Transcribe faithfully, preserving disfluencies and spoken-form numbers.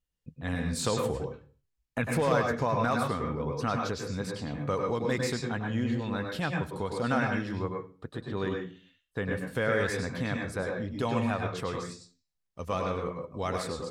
and so forth. And fluoride's a problem elsewhere in the world. It's not just in this camp. But what makes it unusual in that camp, of course, or not unusual, but particularly say, nefarious in a camp, is that you don't have a choice of other water sources.